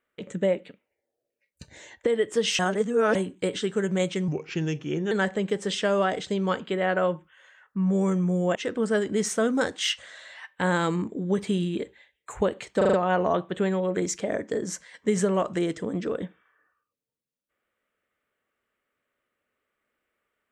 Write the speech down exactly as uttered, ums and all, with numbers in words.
to back. That it's a show that I actually could imagine watching again, and I think it's a show I actually might get out of more and more, because I think there's so much um, witty, quick dialogue between all of these characters. There's a lot there to enjoy.